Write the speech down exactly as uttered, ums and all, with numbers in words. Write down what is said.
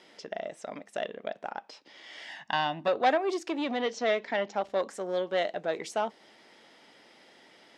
today, so I'm excited about that. Um, but why don't we just give you a minute to kind of tell folks a little bit about yourself?